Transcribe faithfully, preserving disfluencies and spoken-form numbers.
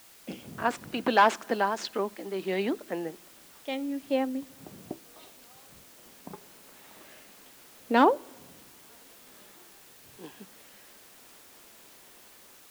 Ask people, ask the last row, can they hear you? And then. Can you hear me? Now? Mm-hmm.